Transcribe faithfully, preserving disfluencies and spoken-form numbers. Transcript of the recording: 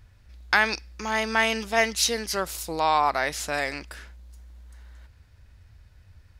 I'm my my inventions are flawed, I think.